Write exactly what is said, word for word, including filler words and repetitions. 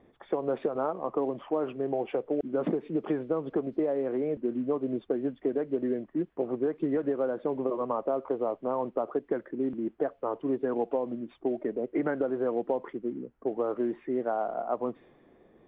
discussion nationale. Encore une fois, je mets mon chapeau dans ce cas-ci, le président du comité aérien de l'Union des municipalités du Québec, de l'U M Q, pour vous dire qu'il y a des relations gouvernementales présentement. On est en train de calculer les pertes dans tous les aéroports municipaux au Québec et même dans les aéroports privés là, pour euh, réussir à avoir une